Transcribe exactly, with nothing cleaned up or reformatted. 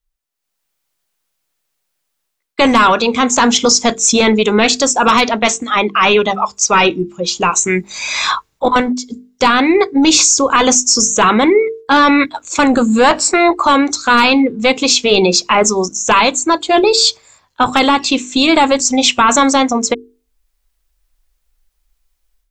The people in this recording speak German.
Genau, den kannst du am Schluss verzieren, wie du möchtest, aber halt am besten ein Ei oder auch zwei übrig lassen. Und dann mischst du alles zusammen. Ähm, von Gewürzen kommt rein wirklich wenig. Also Salz natürlich, auch relativ viel. Da willst du nicht sparsam sein, sonst wird